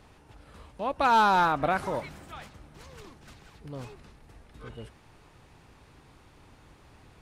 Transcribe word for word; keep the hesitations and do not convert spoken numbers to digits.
Opa, Brajo. No.